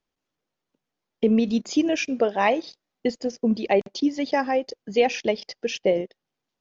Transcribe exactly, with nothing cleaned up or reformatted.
Im medizinischen Bereich ist es um die I T-Sicherheit sehr schlecht bestellt.